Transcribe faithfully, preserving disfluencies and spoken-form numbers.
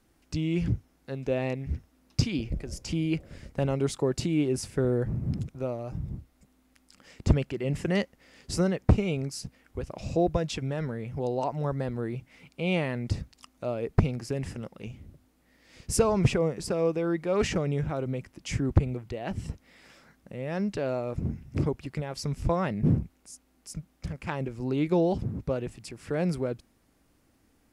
D, and then T, because T, then underscore T is for the, to make it infinite. So then it pings with a whole bunch of memory, well, a lot more memory, and uh, it pings infinitely. So I'm showing, so there we go, showing you how to make the true ping of death, and uh, hope you can have some fun. It's, it's kind of legal, but if it's your friend's web